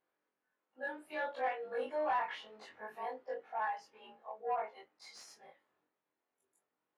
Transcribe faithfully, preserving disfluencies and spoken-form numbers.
Bloomfield threatened legal action to prevent the prize being awarded to Smith.